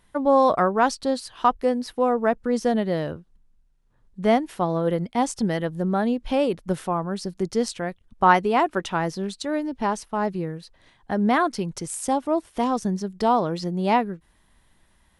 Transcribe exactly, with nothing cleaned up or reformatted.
Honorable Erastus Hopkins for representative. Then followed an estimate of the money paid the farmers of the district by the advertisers during the past five years, amounting to several thousands of dollars in the aggregate.